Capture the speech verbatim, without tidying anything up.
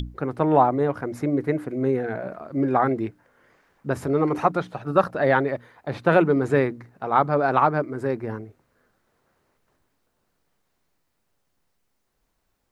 ممكن اطلع مية وخمسين ميتين في المية من اللي عندي، بس ان انا ما اتحطش تحت ضغط، يعني اشتغل بمزاج، العبها بقى العبها بمزاج يعني.